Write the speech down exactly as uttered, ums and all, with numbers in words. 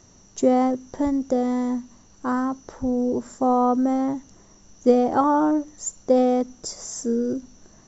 Japan are poor farmers. They are states